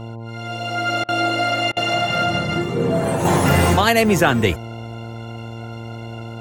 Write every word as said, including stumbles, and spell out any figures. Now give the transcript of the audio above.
My name is Andy.